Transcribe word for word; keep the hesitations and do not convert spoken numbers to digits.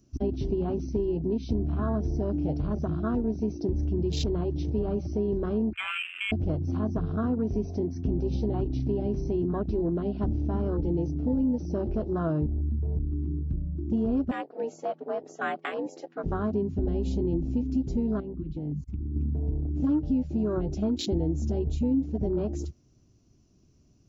H V A C ignition power circuit has a high resistance condition. H V A C main circuits has a high resistance condition. H V A C module may have failed and is pulling the circuit low. The Airbag Reset website aims to provide information in fifty-two languages. Thank you for your attention and stay tuned for the next